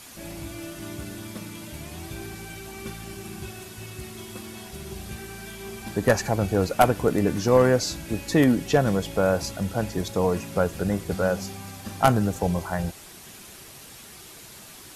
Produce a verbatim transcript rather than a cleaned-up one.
The guest cabin feels adequately luxurious, with two generous berths and plenty of storage both beneath the berths and in the form of hanging.